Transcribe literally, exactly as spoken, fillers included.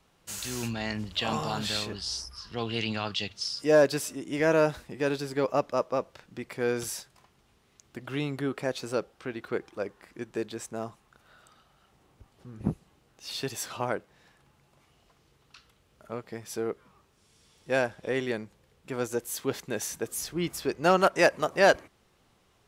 do, man. Jump oh, on shit. those rotating objects. Yeah, just you gotta you gotta just go up, up, up because the green goo catches up pretty quick, like it did just now. Hmm. This shit is hard. Okay, so yeah, alien, give us that swiftness, that sweet swift. No, not yet, not yet.